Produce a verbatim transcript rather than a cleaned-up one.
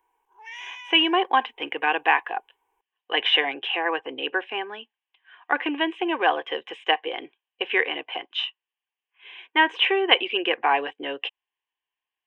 So you might want to think about a backup, like sharing care with a neighbor family, or convincing a relative to step in if you're in a pinch. Now, it's true that you can get by with no care.